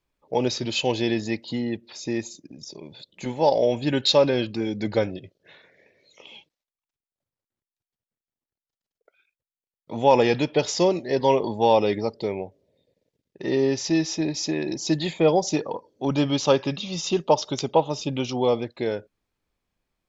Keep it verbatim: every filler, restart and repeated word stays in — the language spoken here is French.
On essaie de changer les équipes. C'est, c'est- c'est- tu vois, on vit le challenge de, de gagner. Voilà, il y a deux personnes et dans le... Voilà, exactement. Et c'est c'est c'est c'est différent. C'est au début ça a été difficile parce que c'est pas facile de jouer avec. euh,